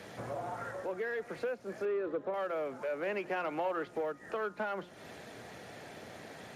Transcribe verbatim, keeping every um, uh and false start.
Well, Gary, persistency is a part of, of any kind of motorsport. Third time's